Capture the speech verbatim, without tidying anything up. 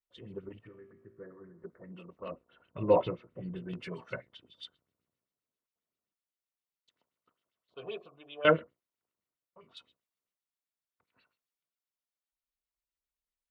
individually because they really dependent upon a lot of individual factors. So here's a video.